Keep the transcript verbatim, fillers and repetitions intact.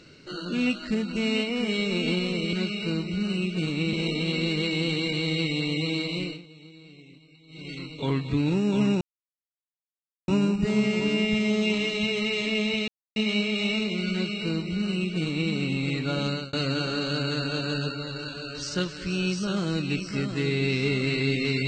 लिख दे कभी और डूबे न कभी रात सफीना लिख दे।